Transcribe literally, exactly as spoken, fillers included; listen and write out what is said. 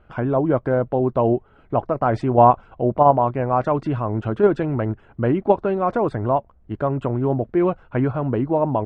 喺紐約嘅報導，洛德大使話，奧巴馬嘅亞洲之行除咗要證明美國對亞洲嘅承諾，而更重要嘅目標咧係要向美國嘅盟